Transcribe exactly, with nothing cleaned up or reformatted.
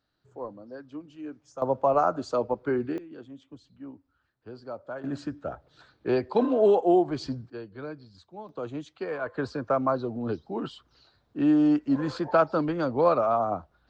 forma, né, de um dinheiro que estava parado, estava para perder, e a gente conseguiu resgatar e licitar. É, como houve esse é, grande desconto, a gente quer acrescentar mais algum recurso e, e licitar também agora a,